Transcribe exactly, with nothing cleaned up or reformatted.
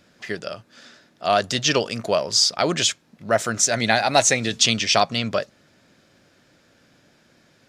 here though. Uh, Digital Inkwells. I would just reference, I mean, I, I'm not saying to change your shop name, but